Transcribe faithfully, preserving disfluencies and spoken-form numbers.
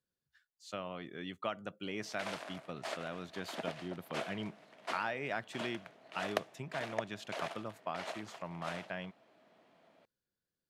So you've got the place and the people. So that was just uh, beautiful. I mean, I actually, I think I know just a couple of Parsis from my time